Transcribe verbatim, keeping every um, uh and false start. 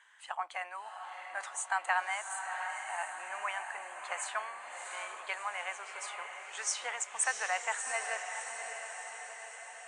Ferrancano, notre site internet, euh, nos moyens de communication, mais également les réseaux sociaux. Je suis responsable de la personnalisation.